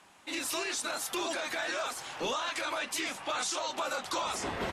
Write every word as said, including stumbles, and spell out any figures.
Не слышно стука колес, локомотив пошел под откос.